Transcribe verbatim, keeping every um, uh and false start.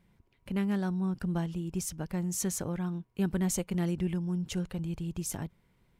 Kenangan lama kembali disebabkan seseorang yang pernah saya kenali dulu munculkan diri di saat